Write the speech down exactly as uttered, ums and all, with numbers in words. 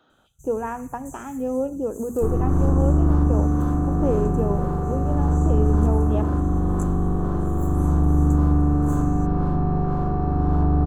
kiểu làm tăng ca nhiều hơn, kiểu buổi tối phải làm nhiều hơn ấy, nó kiểu không thể kiểu đương nhiên là không thể nhậu nhẹt